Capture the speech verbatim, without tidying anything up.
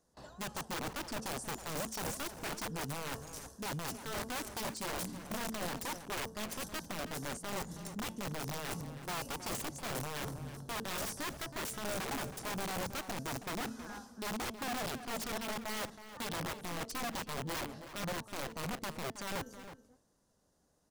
Việc thực hiện các chương trình sự cố chính sách hỗ trợ người nghèo để mở công tác tuyên truyền nâng cao nhận thức của các cấp các ngành và người dân, nhất là người nghèo, về các chính sách giảm nghèo, từ đó giúp các hộ dân nỗ lực vươn lên các vùng bền vững. Đến hết năm hai nghìn không trăm hai mươi ba, tỷ lệ hộ nghèo trên địa bàn huyện còn một phẩy tám mươi tư phần trăm.